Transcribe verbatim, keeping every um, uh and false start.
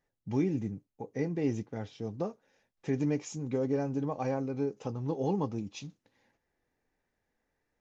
Build'in o en basic versiyonda üç D Max'in gölgelendirme ayarları tanımlı olmadığı için